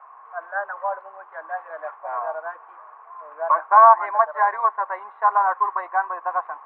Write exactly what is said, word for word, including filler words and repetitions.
الله نه غواړو موږ چې الله جل خپل غره راکړي بس دا همت جاري وساته انشاءالله دا ټول بایګان به دغه شان